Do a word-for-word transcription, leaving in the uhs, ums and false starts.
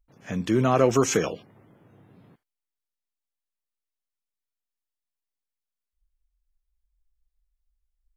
and do not overfill.